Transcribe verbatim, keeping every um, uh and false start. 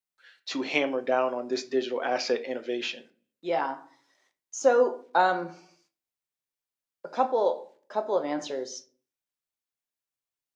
to hammer down on this digital asset innovation? Yeah. So um, a couple couple of answers.